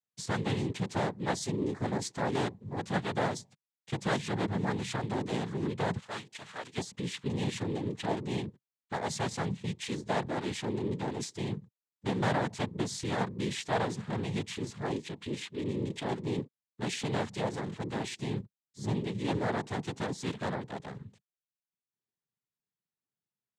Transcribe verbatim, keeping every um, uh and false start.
سایر این کتاب نسیم نیکولاس طالب معتقد است که تجربه به ما نشان داده رویدادهایی که هرگز پیش‌بینیشان نمی‌کردیم و اساساً هیچ چیز درباره‌شان نمی‌دانستیم به مراتب بسیار بیشتر از همه چیزهایی که پیش‌بینی می‌کردیم و شناختی از آنها داشتیم زندگی ما را تحت تاثیر قرار دادند.